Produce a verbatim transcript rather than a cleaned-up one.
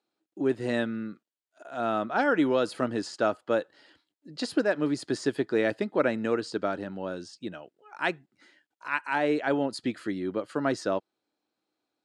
with him. Um, I already was from his stuff, but just with that movie specifically, I think what I noticed about him was, you know, I, I, I won't speak for you, but for myself,